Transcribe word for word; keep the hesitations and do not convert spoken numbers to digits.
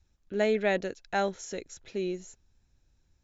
Lay red at L six, please.